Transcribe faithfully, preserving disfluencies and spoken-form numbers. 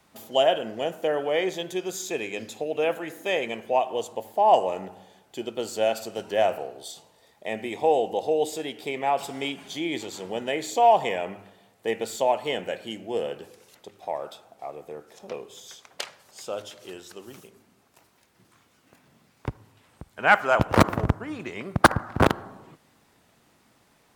fled and went their ways into the city and told everything and what was befallen to the possessed of the devils. And behold, the whole city came out to meet Jesus, and when they saw him, they besought him that he would depart out of their coasts. Such is the reading. And after that wonderful reading,